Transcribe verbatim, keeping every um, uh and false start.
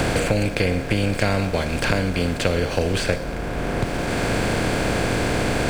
豐記邊間雲吞麵最好食？